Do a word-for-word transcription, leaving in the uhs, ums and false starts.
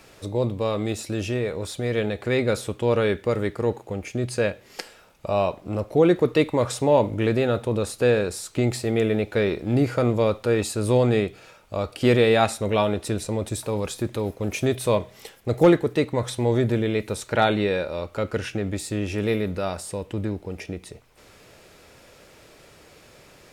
Zgodba misli že usmerjene k Vegasu, torej prvi krog končnice. Na koliko tekmah smo, glede na to, da ste s Kingsi imeli nekaj nihanj v tej sezoni, kjer je jasno glavni cilj samo tista uvrstitev v končnico, na koliko tekmah smo videli letos kralje, kakršni bi si želeli, da so tudi v končnici?